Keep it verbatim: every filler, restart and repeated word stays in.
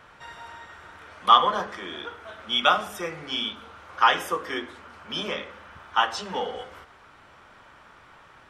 まもなくにばん線に快速三重はち号